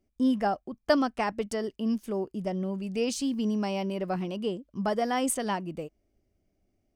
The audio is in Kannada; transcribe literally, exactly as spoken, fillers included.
ಈಗ ಉತ್ತಮ ಕ್ಯಾಪಿಟಲ್ ಇನ್‌ಫ್ಲೋ ಇದನ್ನು ವಿದೇಶಿ ವಿನಿಮಯ ನಿರ್ವಹಣೆಗೆ ಬದಲಾಯಿಸಲಾಗಿದೆ.